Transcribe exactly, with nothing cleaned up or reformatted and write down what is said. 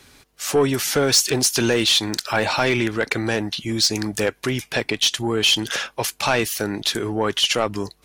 For your first installation, I highly recommend using their pre-packaged version of Python to avoid trouble.